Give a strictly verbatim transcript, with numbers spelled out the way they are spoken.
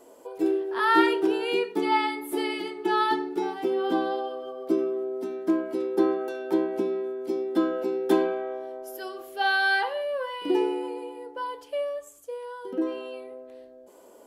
I keep dancing on my own. So far away, but you're still near.